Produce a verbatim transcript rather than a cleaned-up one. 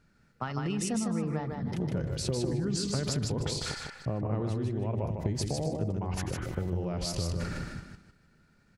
By Lisa Marie Redmond. Okay, so, so here's, I have some books. Um, I was reading a lot about baseball and the mafia over the last uh,